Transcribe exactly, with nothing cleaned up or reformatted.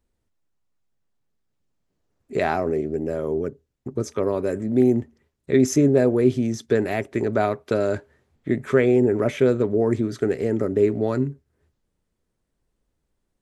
Yeah, I don't even know what what's going on with that. You mean, have you seen the way he's been acting about uh, Ukraine and Russia, the war he was going to end on day one?